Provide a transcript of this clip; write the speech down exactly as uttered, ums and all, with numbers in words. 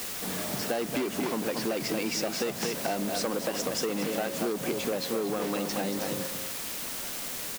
Today, beautiful complex lakes in East Sussex, um, some of the best I've seen in fact, real picturesque, real well maintained.